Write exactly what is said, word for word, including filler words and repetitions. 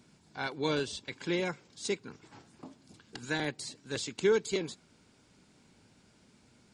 uh, was a clear signal that the security and